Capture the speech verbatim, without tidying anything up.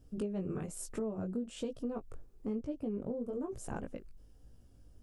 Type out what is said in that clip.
given my straw a good shaking up, and taken all the lumps out of it.